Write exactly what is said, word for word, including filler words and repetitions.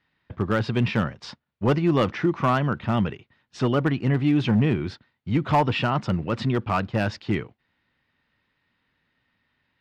Progressive Insurance. Whether you love true crime or comedy, celebrity interviews or news, you call the shots on what's in your podcast queue.